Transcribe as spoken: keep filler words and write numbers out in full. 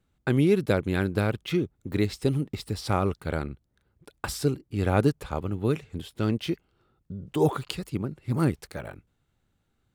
امیر درمیانہٕ دار چھ گرٛیستین ہنٛد استحصال کران تہٕ اصل ارادٕ تھاون وٲلۍ ہندوستٲنۍ چھ دوکھٕ کھیتھ یمن حمایت کران۔